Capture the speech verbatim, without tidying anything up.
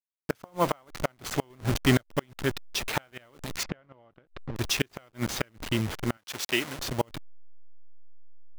The firm of Alexander Sloan has been appointed to carry out an external audit of the two thousand seventeen financial statements of Audit